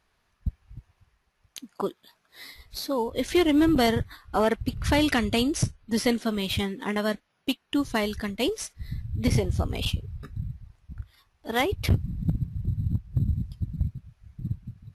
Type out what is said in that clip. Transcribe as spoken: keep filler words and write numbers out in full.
Cool. So if you remember, our pic file contains this information and our pic two file contains this information, right?